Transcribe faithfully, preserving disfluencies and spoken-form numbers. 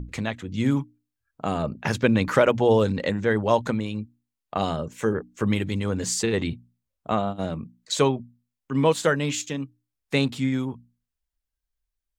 connect with you um, has been incredible and, and very welcoming uh, for, for me to be new in this city. Um, so Remote Start Nation, thank you.